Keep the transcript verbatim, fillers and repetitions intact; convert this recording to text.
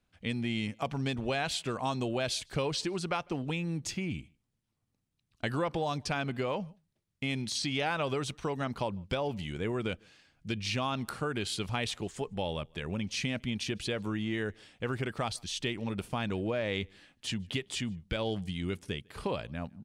in the upper Midwest or on the West Coast, it was about the wing tee. I grew up a long time ago in Seattle. There was a program called Bellevue. They were the the John Curtis of high school football up there, winning championships every year. Every kid across the state wanted to find a way to get to Bellevue if they could. Now,